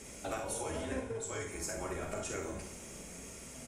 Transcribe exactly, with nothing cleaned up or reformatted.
啊，所以咧，所以其實我哋有得出一個